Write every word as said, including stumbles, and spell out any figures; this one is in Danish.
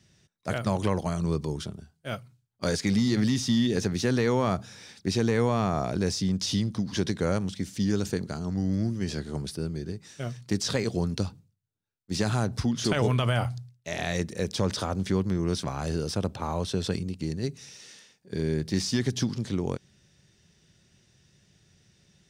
der ja. knokler du røven ud af bukserne. Ja. Og jeg skal lige, jeg vil lige sige, altså hvis jeg laver, hvis jeg laver, lad os sige en teamgus, så det gør jeg måske fire eller fem gange om ugen, hvis jeg kan komme afsted med det. Ja. Det er tre runder. Hvis jeg har et puls... Tre runder hver? Ja, et, et tolv, tretten, fjorten minutters varighed, og så er der pause, og så ind igen, ikke? Øh, det er cirka tusind kalorier.